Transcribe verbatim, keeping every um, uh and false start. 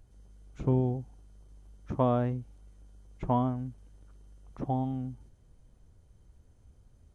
出、揣、穿、窗